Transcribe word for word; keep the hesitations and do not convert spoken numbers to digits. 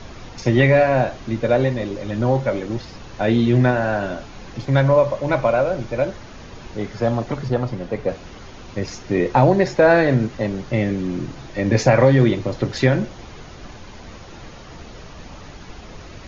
se llega literal en el, en el nuevo cablebús. Hay una, pues una nueva, una parada literal, eh, que se llama, creo que se llama Cineteca. Este, aún está en, en, en, en desarrollo y en construcción.